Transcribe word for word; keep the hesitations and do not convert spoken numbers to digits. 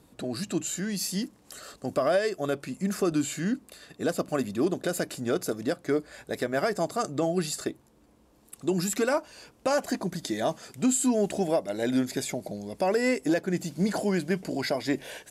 donc juste au-dessus ici. Donc pareil, on appuie une fois dessus, et là ça prend les vidéos, donc là ça clignote, ça veut dire que la caméra est en train d'enregistrer. Donc jusque là, pas très compliqué, hein. Dessous on trouvera bah, la notification qu'on va parler, la connectique micro U S B pour recharger